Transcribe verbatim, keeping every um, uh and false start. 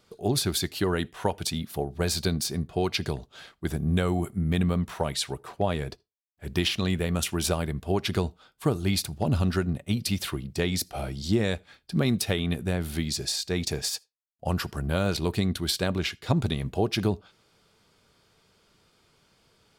Also secure a property for residents in Portugal with no minimum price required. Additionally, they must reside in Portugal for at least one hundred eighty-three days per year to maintain their visa status. Entrepreneurs looking to establish a company in Portugal